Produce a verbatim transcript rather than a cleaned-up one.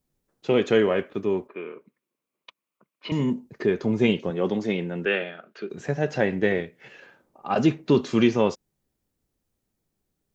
저희 저희 와이프도 그 친 그 동생이 있거든요. 여동생이 있는데 두 세 살 차이인데 아직도 둘 이서